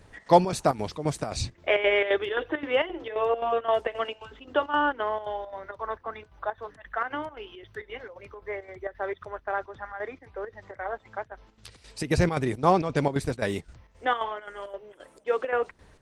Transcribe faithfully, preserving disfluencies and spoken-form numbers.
¿Cómo estamos? ¿Cómo estás? Eh, yo estoy bien, yo no tengo ningún síntoma, no, no conozco ningún caso cercano y estoy bien. Lo único que ya sabéis cómo está la cosa en Madrid, entonces encerradas en casa. Sí que es en Madrid, ¿no? No te moviste de ahí. No, no, no. Yo creo que